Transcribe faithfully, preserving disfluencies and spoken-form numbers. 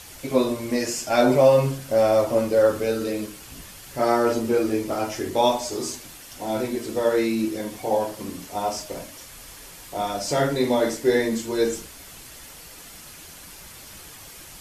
people miss out on uh, when they're building cars and building battery boxes. I think it's a very important aspect. Uh, certainly my experience with